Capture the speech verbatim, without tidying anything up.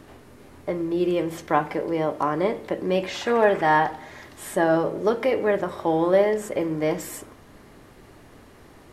a medium sprocket wheel on it, but make sure that, so look at where the hole is in this